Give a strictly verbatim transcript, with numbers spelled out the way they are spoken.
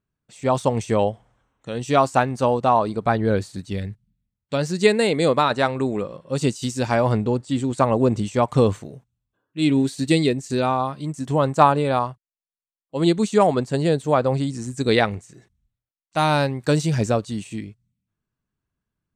需要送修，可能需要三周到一个半月的时间，短时间内没有办法这样录了，而且其实还有很多技术上的问题需要克服，例如时间延迟啊，音质突然炸裂啊，我们也不希望我们呈现出来的东西一直是这个样子，但更新还是要继续。